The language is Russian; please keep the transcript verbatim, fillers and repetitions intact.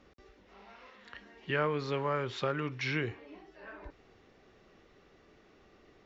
я вызываю салют джи